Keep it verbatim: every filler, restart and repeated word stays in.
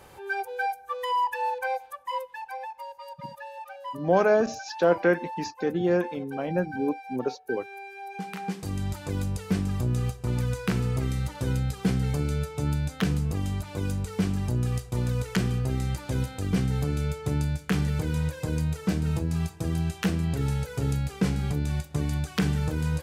Moraes started his career in minor youth motorsport.